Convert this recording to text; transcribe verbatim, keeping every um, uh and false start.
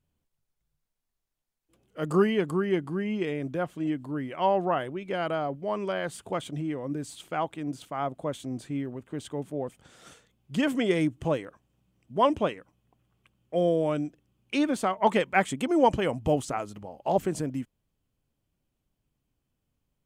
Agree, agree, agree, and definitely agree. All right, we got uh, one last question here on this Falcons five questions here with Chris Goforth. Give me a player, one player on either side. Okay, actually, give me one player on both sides of the ball, offense and defense.